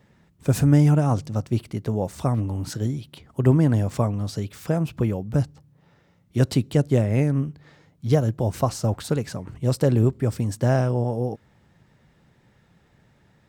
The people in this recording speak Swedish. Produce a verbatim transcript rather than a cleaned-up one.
För för mig har det alltid varit viktigt att vara framgångsrik. Och då menar jag framgångsrik främst på jobbet. Jag tycker att jag är en jävligt bra farsa också liksom. Jag ställer upp, jag finns där och... och